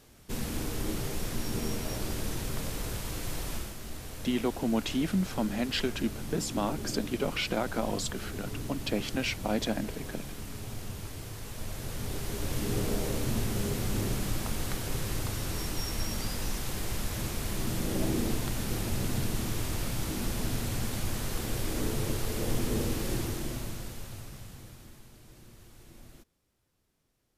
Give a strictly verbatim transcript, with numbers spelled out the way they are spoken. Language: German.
Die Lokomotiven vom Henschel-Typ Bismarck sind jedoch stärker ausgeführt und technisch weiterentwickelt.